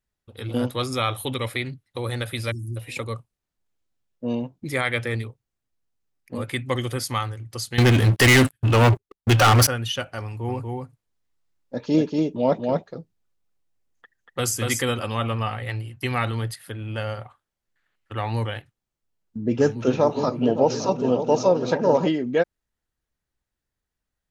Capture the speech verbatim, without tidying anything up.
اللي مم. هتوزع الخضرة فين، هو هنا في زرع هنا في شجر، مم. دي حاجة تاني بقى. مم. وأكيد برضو تسمع عن التصميم الانتريور اللي هو بتاع مثلا الشقة من جوه جوه. اكيد أكيد مؤكد. مؤكد. بس دي كده الأنواع اللي أنا يعني دي معلوماتي في ال- في العمارة يعني. بجد شرحك مبسط ومختصر بشكل رهيب.